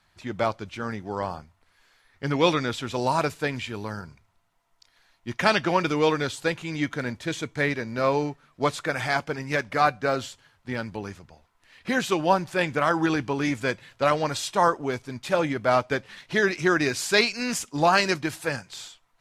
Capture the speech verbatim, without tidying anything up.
to you about the journey we're on. In the wilderness, there's a lot of things you learn. You kind of go into the wilderness thinking you can anticipate and know what's going to happen, and yet God does the unbelievable. Here's the one thing that I really believe that, that I want to start with and tell you about, that here, here it is, Satan's line of defense.